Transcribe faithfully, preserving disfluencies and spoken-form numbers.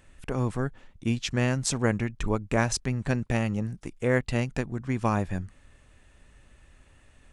over, each man surrendered to a gasping companion the air tank that would revive him.